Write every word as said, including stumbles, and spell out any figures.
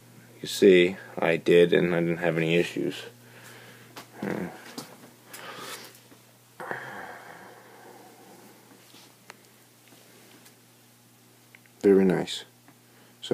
you see, I did, and I didn't have any issues. Uh, very nice.